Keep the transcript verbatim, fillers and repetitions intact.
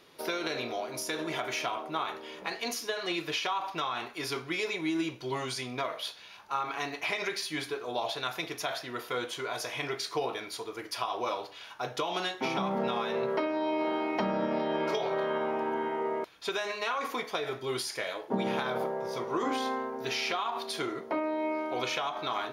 third anymore. Instead we have a sharp nine. And incidentally, the sharp nine is a really, really bluesy note. Um, and Hendrix used it a lot, and I think it's actually referred to as a Hendrix chord in sort of the guitar world. A dominant sharp nine chord. So then now if we play the blues scale, we have the root, the sharp two, or the sharp nine,